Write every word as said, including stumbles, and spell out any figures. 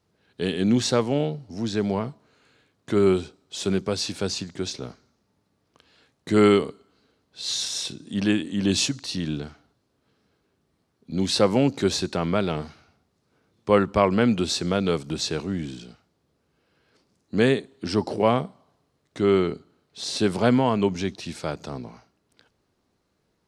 Et nous savons, vous et moi, que ce n'est pas si facile que cela. Que il est, il est subtil. Nous savons que c'est un malin. Paul parle même de ses manœuvres, de ses ruses. Mais je crois que c'est vraiment un objectif à atteindre.